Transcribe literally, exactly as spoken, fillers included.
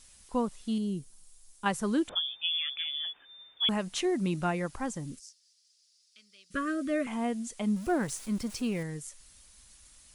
Quoth he, I salute you, have cheered me by your presence. And they bowed their heads and burst into tears.